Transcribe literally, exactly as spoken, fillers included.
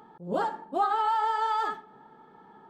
Whoa, whoa.